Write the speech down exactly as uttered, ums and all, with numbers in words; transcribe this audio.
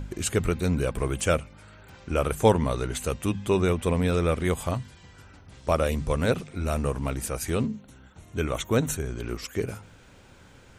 es que pretende aprovechar la reforma del Estatuto de Autonomía de La Rioja para imponer la normalización del vascuence, del euskera.